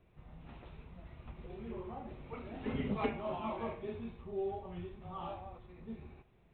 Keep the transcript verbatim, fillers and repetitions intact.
This is cool. I mean, it's not.